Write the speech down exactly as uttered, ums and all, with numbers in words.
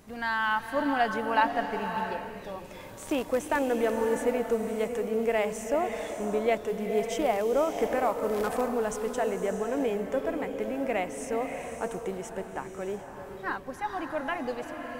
Una formula agevolata per il biglietto. Sì, quest'anno abbiamo inserito un biglietto d'ingresso, un biglietto di dieci euro, che però con una formula speciale di abbonamento permette l'ingresso a tutti gli spettacoli. Ah, possiamo ricordare dove si